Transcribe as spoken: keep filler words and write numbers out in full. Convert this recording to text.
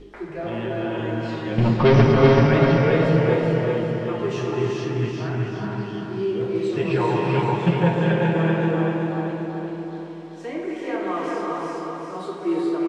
Sempre que a nossa, nosso peso